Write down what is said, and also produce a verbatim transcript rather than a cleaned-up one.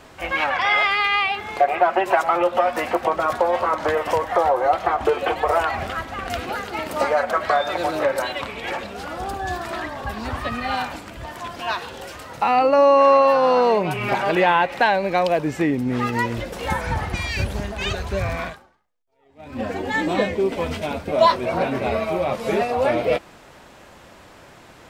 Jadi nanti jangan lupa di kebun apel sambil foto ya, sambil bumerang biar kembali muda lagi. Halo, nggak kelihatan kamu nggak di sini. Satu pon satu, habiskan satu, habis.